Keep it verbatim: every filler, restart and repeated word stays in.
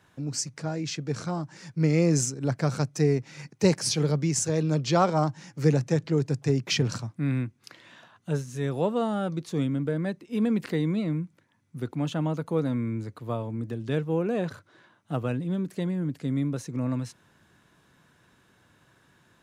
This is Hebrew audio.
המוסיקאי שבך מעז לקחת uh, טקסט של רבי ישראל נג'רה ולתת לו את הטייק שלך. Mm-hmm. אז uh, רוב הביצועים הם באמת, אם הם מתקיימים, וכמו שאמרת קודם, זה כבר מדלדל והולך, אבל אם הם מתקיימים, הם מתקיימים בסגנון המסוים.